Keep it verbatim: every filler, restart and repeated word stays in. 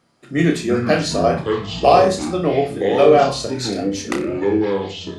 community of Penside lies to the north in Low Alsace Township.